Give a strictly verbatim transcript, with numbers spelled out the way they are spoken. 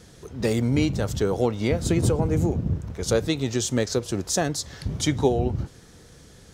They meet after a whole year, so it's a rendezvous. Okay, so I think it just makes absolute sense to call